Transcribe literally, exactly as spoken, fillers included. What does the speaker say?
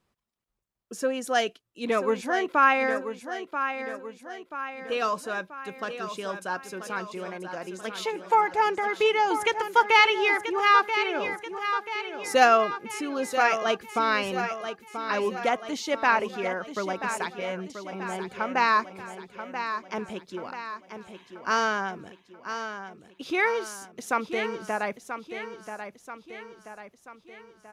So he's like, you know, so return like, fire, you know, return like, fire, you know, return fire. They also have deflector shields up, so it's not doing any good. He's like, shoot four-ton torpedoes, get the fuck out of here if you have to. So Sulu's like, like, fine, I will get the ship out of here for like a second, and then come back, and pick you up, and pick you up. Um, um, here's something that I've, something that I've, something that I've, something that.